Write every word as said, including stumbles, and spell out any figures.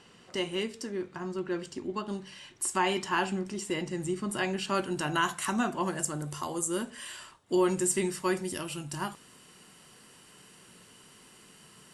der Hälfte. Wir haben so, glaube ich, die oberen zwei Etagen wirklich sehr intensiv uns angeschaut und danach kann man, braucht man erstmal eine Pause und deswegen freue ich mich auch schon darauf.